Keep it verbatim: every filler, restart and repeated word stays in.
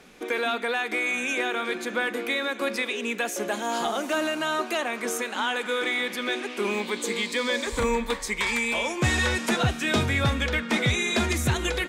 तलाक लगी यारों विच बैठ के मैं कुछ भी नहीं दसदा हाँ गल ना करा किसे नाल गोरी च मैनू तू पुछगी जो मैनू तू पुछगी ओ मेरे विच वज ओदी वंग टुट गई ओदी संग